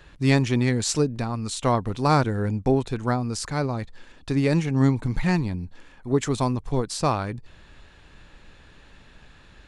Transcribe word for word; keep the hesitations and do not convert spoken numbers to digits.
The engineer slid down the starboard ladder and bolted round the skylight to the engine room companion, which was on the port side.